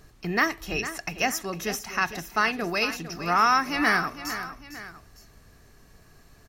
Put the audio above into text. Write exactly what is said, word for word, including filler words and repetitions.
In that case, In that I case, guess we'll I just guess have we'll to find, find a way to draw, way to draw him out. Him out.